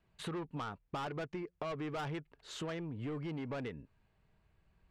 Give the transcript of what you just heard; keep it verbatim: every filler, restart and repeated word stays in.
स्वरूपमा पार्वती अविवाहित स्वयं योगिनी बनिन्।